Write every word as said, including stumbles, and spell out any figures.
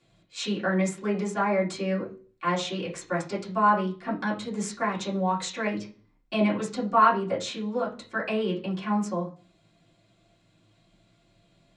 She earnestly desired to, as she expressed it to Bobby, come up to the scratch and walk straight, and it was to Bobby that she looked for aid and counsel.